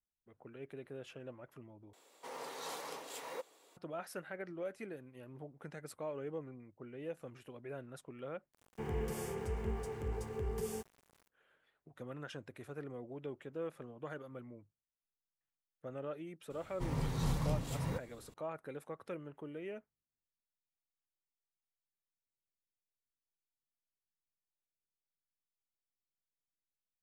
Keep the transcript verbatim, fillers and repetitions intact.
الكلية كده كده شايلة معاك في الموضوع. تبقى أحسن حاجة دلوقتي، لأن يعني ممكن تحجز قاعة قريبة من الكلية فمش هتبقى بعيد عن الناس كلها. وكمان عشان التكييفات اللي موجودة وكده فالموضوع هيبقى ملموم. فأنا رأيي بصراحة القاعة أحسن حاجة، بس القاعة هتكلفك أكتر من الكلية.